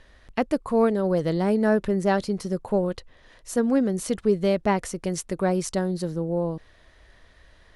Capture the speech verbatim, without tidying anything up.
At the corner where the lane opens out into the court, some women sit with their backs against the grey stones of the wall.